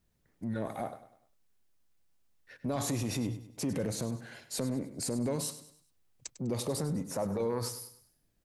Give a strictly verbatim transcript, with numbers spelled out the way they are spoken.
No, ah, no, sí, sí, sí, sí, pero son, son, son dos, dos cosas, di- o sea, dos.